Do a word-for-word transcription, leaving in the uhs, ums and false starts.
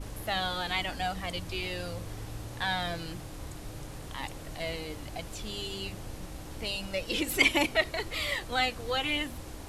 sell, and I don't know how to do um, a, a tea thing that you said. Like, what is